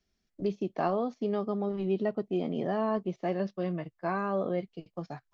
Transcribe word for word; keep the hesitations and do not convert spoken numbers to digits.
visitado, sino como vivir la cotidianidad, quizá ir al supermercado, ver qué cosas